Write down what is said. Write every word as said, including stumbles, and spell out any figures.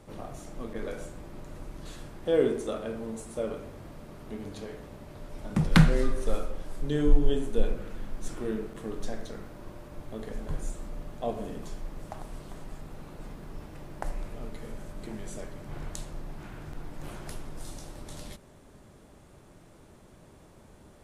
class. Okay, let's. Here is the iPhone seven. You can check. And uh, here is the new Wisdom screen protector. Okay, let's open it. Okay, give me a second.